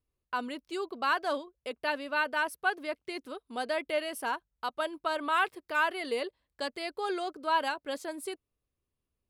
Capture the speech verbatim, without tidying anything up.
आ मृत्युक बादहु एकटा विवादास्पद व्यक्तित्व मदर टेरेसा अपन परमार्थ कार्य लेल कतेको लोक द्वारा प्रशंसित।